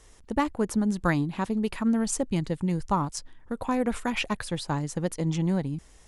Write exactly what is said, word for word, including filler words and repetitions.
The backwoodsman's brain, having become the recipient of new thoughts, required a fresh exercise of its ingenuity.